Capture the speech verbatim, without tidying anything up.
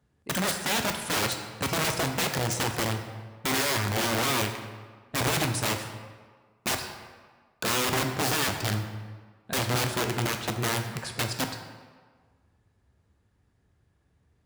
It was thought at first that he must have better suffering, alone all away, and hurt himself. But God had preserved him, as Wilfrid Ignatieff expressed it.